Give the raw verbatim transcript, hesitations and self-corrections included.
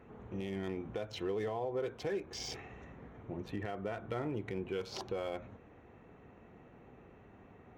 And that's really all that it takes. Once you have that done, you can just uh,